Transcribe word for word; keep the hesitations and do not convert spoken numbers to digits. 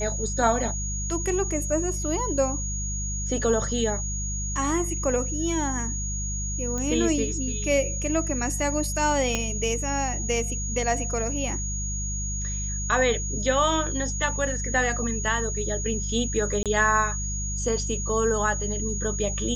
eh, justo ahora. ¿Tú qué es lo que estás estudiando? Psicología. Ah, psicología. Qué bueno. Sí, ¿Y, sí, y sí. qué, qué es lo que más te ha gustado de, de esa, de, psi- de la psicología? A ver, yo no sé si te acuerdas que te había comentado que yo al principio quería ser psicóloga, tener mi propia clínica.